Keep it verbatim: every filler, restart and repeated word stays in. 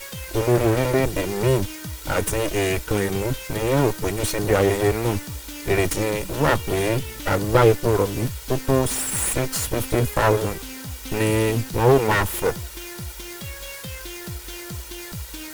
olórí orílẹ̀-èdè míì àti èèkàn ìlú ni yóò péjú síbi ayẹyẹ náà. Ìrètí wà pé àgbá epo rọ̀bì tó tó six fifty thousand ni wọ́n ó máa fọ̀